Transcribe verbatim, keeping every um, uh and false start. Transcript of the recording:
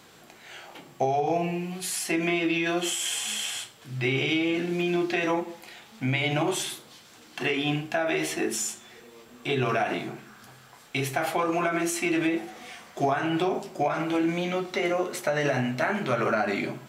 once medios del minutero menos treinta veces el horario. Esta fórmula me sirve cuando, cuando el minutero está adelantando al horario.